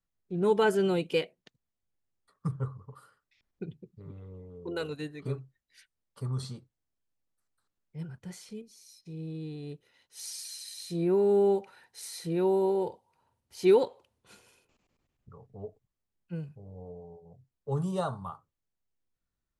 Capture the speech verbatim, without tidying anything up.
イノバズの池。えー、こんなの出てくる。け、毛虫。え、私、し、塩、塩、塩。お、うん。お、鬼ヤンマ。